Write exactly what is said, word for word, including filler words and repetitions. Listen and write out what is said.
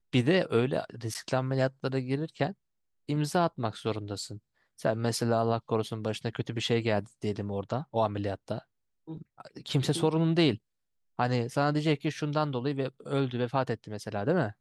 Bir de öyle riskli ameliyatlara girirken imza atmak zorundasın. Sen mesela Allah korusun başına kötü bir şey geldi diyelim orada o ameliyatta. Kimse sorunun değil. Hani sana diyecek ki şundan dolayı ve öldü, vefat etti mesela, değil mi?